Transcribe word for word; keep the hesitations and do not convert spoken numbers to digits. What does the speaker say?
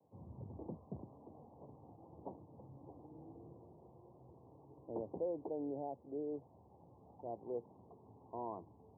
And the third thing you have to do is have lift on.